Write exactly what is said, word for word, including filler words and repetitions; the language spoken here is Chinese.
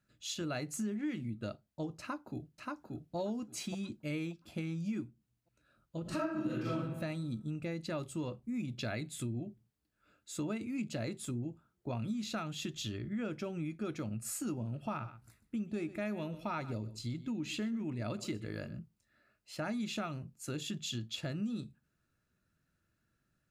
是来自日语的 otaku taku O T A K U。 otaku 的中文翻译应该叫做御宅族。所谓御宅族，广义上是指热衷于各种次文化，并对该文化有极度深入了解的人。狭义上则是指沉溺